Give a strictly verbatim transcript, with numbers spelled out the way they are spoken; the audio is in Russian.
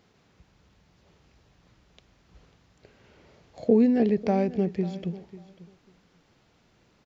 хуй налетает на пизду